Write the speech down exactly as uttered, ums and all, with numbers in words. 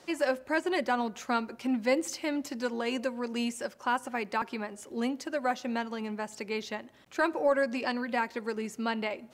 Of President Donald Trump convinced him to delay the release of classified documents linked to the Russian meddling investigation. Trump ordered the unredacted release Monday.